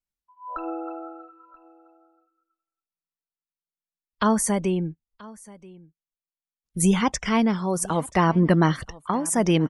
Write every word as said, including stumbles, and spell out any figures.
Außerdem, außerdem. Sie hat keine Hausaufgaben gemacht. Außerdem